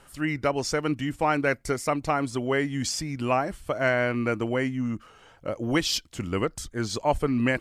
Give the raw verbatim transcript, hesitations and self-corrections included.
three seven seven. Do you find that uh, sometimes the way you see life and uh, the way you uh, wish to live it is often met